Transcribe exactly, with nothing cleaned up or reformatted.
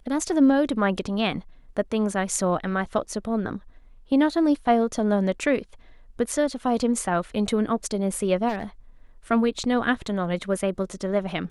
But as to the mode of my getting in, the things I saw and my thoughts upon them, he not only failed to learn the truth, but certified himself into an obstinacy of error, from which no after-knowledge was able to deliver him.